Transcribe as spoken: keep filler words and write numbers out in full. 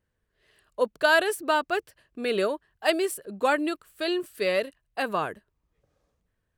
اُپکارَس باپتھ مِلٮ۪وٚو أمِس گۄڈٕنیُک فلم فیئر ایوارڈ۔